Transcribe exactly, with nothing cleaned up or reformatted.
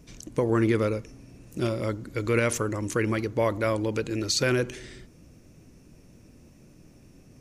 but we're going to give it a, a, a good effort. I'm afraid it might get bogged down a little bit in the Senate.